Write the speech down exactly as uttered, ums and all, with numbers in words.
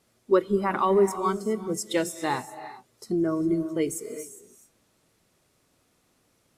What he had always wanted was just that, to know new places.